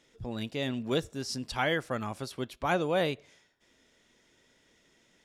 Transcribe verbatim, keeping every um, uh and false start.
Pelinka and with this entire front office, which, by the way,